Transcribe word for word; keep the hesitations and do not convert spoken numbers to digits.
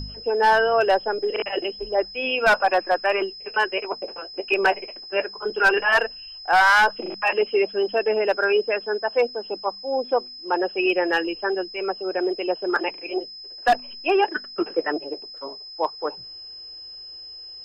funcionado la Asamblea Legislativa para tratar el tema de, bueno, de qué manera poder controlar a fiscales y defensores de la provincia de Santa Fe. Esto se pospuso, van a seguir analizando el tema seguramente la semana que viene. Y hay otros que también se pospuesto.